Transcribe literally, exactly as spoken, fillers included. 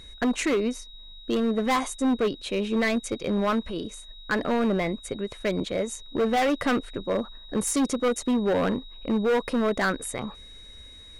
Untruths, being the vest and breeches united in one piece and ornamented with fringes, were very comfortable and suitable to be worn in walking or dancing.